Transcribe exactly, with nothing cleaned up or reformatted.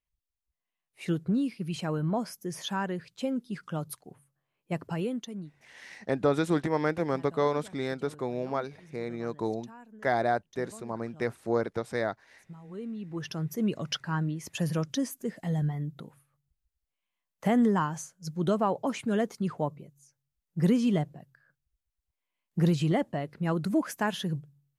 Wśród nich wisiały mosty z szarych, cienkich klocków, jak pajęcze nit. Entonces, últimamente me han tocado unos clientes con un mal genio, con un carácter sumamente fuerte, o sea, z małymi, błyszczącymi oczkami z przezroczystych elementów. Ten las zbudował ośmioletni chłopiec, Gryzilepek. Gryzilepek miał dwóch starszych